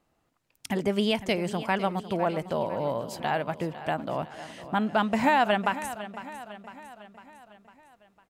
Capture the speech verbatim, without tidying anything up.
Eller det vet jag ju som själv har mått dåligt och, och sådär och varit utbränd. Och man, man behöver en back.